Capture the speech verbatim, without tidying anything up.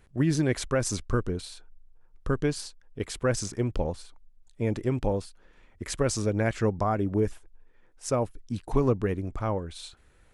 Reason expresses purpose, purpose expresses impulse, and impulse expresses a natural body with self-equilibrating powers.